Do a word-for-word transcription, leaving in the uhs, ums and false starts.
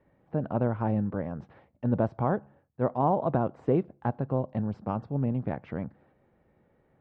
than other high-end brands. And the bbest part? They're all about safe, ethical, and responsible manufacturing.